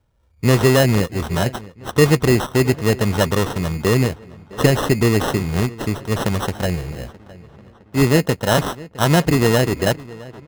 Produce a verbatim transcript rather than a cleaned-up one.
Но желание узнать, что же происходит в этом заброшенном доме, чаще было сильнее чувства самосохранения. И в этот раз она привела ребят